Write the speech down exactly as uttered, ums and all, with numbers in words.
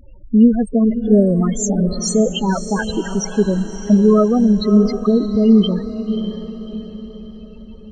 You have gone ill, my son, to search out that which was hidden, and you are running to meet a great danger.